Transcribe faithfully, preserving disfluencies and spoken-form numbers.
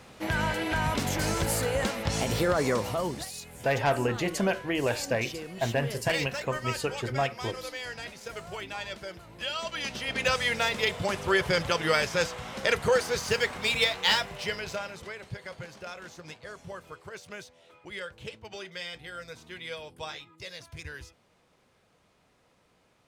And here are your hosts. They had legitimate real estate and entertainment companies such as nightclubs. ninety-seven point nine F M, W G B W, ninety-eight point three F M, W I S S, and of course the Civic Media app. Jim is on his way to pick up his daughters from the airport for Christmas. We are capably manned here in the studio by Dennis Peters.